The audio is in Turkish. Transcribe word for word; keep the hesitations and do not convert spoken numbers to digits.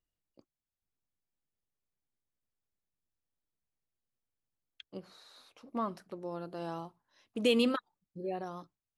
Of, çok mantıklı bu arada ya. Bir deneyeyim ben bir ara.